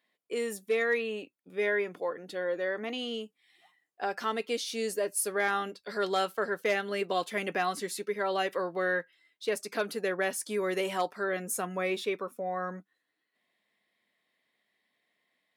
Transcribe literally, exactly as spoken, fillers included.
is very, very important to her. There are many uh, comic issues that surround her love for her family while trying to balance her superhero life, or where she has to come to their rescue or they help her in some way, shape, or form.